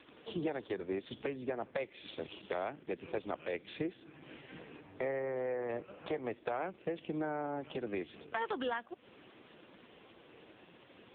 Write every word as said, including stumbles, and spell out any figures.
όχι για να κερδίσεις, παίζεις για να παίξεις αρχικά, γιατί θες να παίξεις. Ε, και μετά θες και να κερδίσεις. Πάρα τον Μπλάκο.